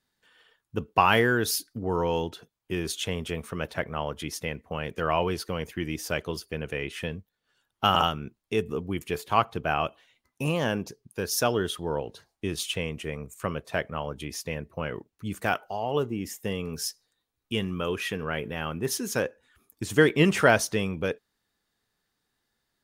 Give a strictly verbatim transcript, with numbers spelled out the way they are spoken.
The buyer's world is changing from a technology standpoint. They're always going through these cycles of innovation. Um, it, we've just talked about, and the seller's world is changing from a technology standpoint. You've got all of these things in motion right now. And this is a, it's very interesting, but